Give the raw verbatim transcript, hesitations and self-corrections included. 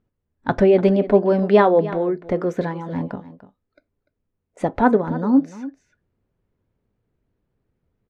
a to jedynie pogłębiało ból tego zranionego. Zapadła noc